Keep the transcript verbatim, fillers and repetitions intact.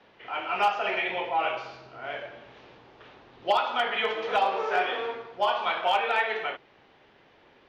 I'm, I'm not selling any more products. All right. Watch my video from two thousand seven. Watch my body language, my